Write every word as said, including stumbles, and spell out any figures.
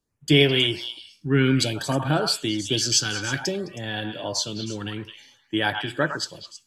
daily rooms on Clubhouse, the business side of acting, and also in the morning, the Actors Breakfast Club.